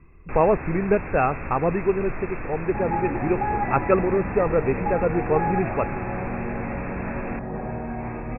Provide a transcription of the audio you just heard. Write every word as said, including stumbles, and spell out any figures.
পাওয়া সিলিন্ডারটা স্বাভাবিক ওজনের থেকে কম দেখে আমি বেশ বিরক্ত। আজকাল মনে হচ্ছে আমরা বেশি টাকা দিয়ে কম জিনিস পাচ্ছি।